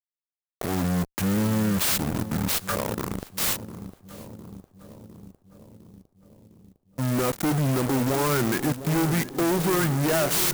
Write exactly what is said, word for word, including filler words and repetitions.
Method number one, if you're the over yes